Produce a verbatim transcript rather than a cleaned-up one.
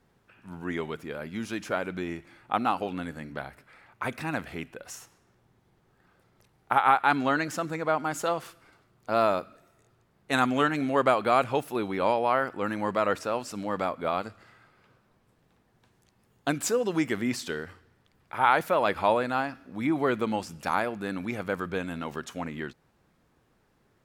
real with you. I usually try to be, I'm not holding anything back. I kind of hate this. I, I, I'm learning something about myself, uh, and I'm learning more about God. Hopefully we all are, learning more about ourselves and more about God. Until the week of Easter, I felt like Holly and I, we were the most dialed in we have ever been in over twenty years.